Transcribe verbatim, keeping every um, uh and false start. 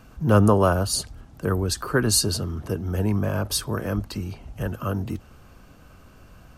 Nonetheless, there was criticism that many maps were empty and undetermined.